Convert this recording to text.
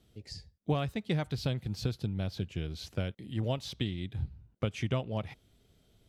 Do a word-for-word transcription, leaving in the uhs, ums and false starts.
Thanks. Well, I think you have to send consistent messages that you want speed, but you don't want